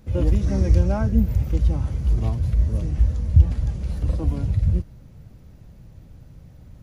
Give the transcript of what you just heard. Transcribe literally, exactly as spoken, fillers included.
Riechen de granadi che c'ha. Bravo. Bravo.